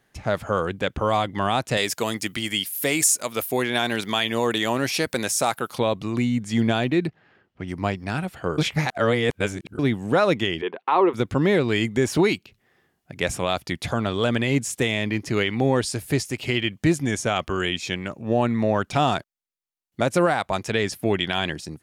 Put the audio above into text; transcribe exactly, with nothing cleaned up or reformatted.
have heard that Parag Marathe is going to be the face of the 49ers minority ownership in the soccer club Leeds United. Well, you might not have heard Harry is really relegated out of the Premier League this week. I guess I'll have to turn a lemonade stand into a more sophisticated business operation one more time. That's a wrap on today's 49ers Info.